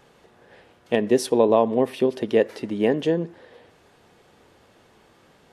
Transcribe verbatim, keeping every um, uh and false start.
And this will allow more fuel to get to the engine